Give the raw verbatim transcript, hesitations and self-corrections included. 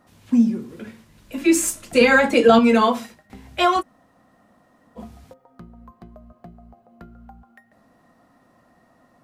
weird. If you stare at it long enough, it will...